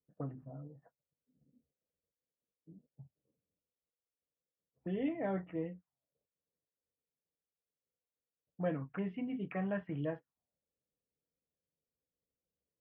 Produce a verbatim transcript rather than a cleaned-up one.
actualizado. Sí, ok. Bueno, ¿qué significan las siglas